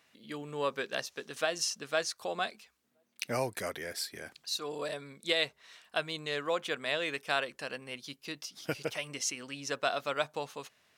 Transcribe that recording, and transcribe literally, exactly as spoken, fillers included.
you'll know about this, but the Viz, the Viz comic. Oh God, yes, yeah. So um, yeah, I mean uh, Roger Melly, the character in there, you could you could kind of say Lee's a bit of a rip off of.